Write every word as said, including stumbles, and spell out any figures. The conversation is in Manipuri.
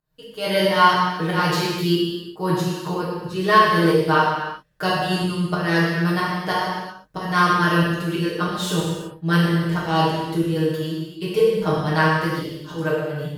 ꯀꯦꯔꯥꯂꯥ ꯔꯥꯖ꯭ꯌꯒꯤ ꯀꯣꯓꯤꯀꯣꯗ ꯖꯤꯂꯥꯗ ꯂꯩꯕ ꯀꯕꯤꯅꯨꯝꯄꯥꯔꯥꯒꯤ ꯃꯅꯥꯛꯇ ꯄꯅꯥꯃꯔꯝ ꯇꯨꯔꯦꯜ ꯑꯃꯁꯨꯡ ꯃꯅꯟꯊꯥꯕꯥꯒꯤ ꯇꯨꯔꯦꯜꯒꯤ ꯏꯇꯤꯟꯐꯝ ꯃꯅꯥꯛꯇꯒꯤ ꯍꯧꯔꯛꯄꯅꯤ꯫